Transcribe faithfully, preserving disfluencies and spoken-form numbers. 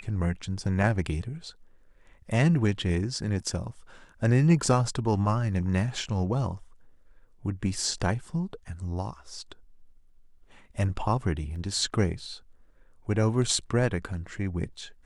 and merchants and navigators, and which is, in itself, an inexhaustible mine of national wealth, would be stifled and lost, and poverty and disgrace would overspread a country which,